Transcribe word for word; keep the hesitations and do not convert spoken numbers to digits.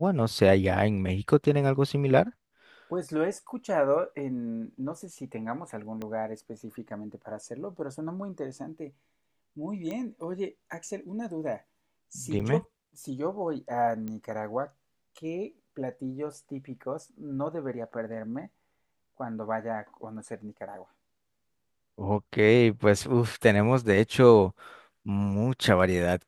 Bueno, o sea, allá en México tienen algo similar. Pues lo he escuchado en, no sé si tengamos algún lugar específicamente para hacerlo, pero suena muy interesante. Muy bien. Oye, Axel, una duda. Si Dime. yo, si yo voy a Nicaragua, ¿qué platillos típicos no debería perderme cuando vaya a conocer Nicaragua? Ok, pues uf, tenemos de hecho mucha variedad